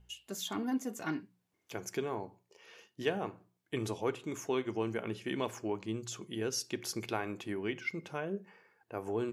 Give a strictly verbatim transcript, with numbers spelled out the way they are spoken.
Das schauen wir uns jetzt an. Ganz genau. Ja, in unserer heutigen Folge wollen wir eigentlich wie immer vorgehen. Zuerst gibt es einen kleinen theoretischen Teil. Da wollen